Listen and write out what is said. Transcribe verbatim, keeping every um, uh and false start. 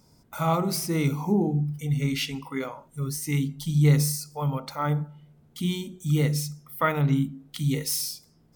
How to say who in Haitian Creole? You'll say qui est one more time. Qui est. Finally, qui est.